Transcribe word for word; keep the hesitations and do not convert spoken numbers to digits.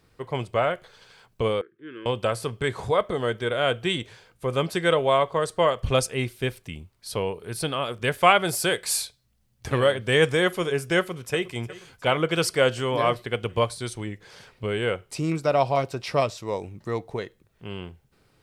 comes back. But, you know, that's a big weapon right there to add. D, for them to get a wild card spot, plus eight fifty. So it's an uh, they're five and six. They're, yeah. they're there for the, it's there for the taking. Got to look at the schedule. Yeah. Obviously, got the Bucks this week. But, yeah. Teams that are hard to trust, bro, real quick. Mm.